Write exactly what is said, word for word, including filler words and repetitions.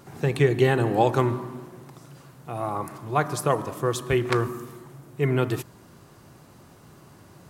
Thank you again and welcome. Uh, I'd like to start with the first paper, immunodefense.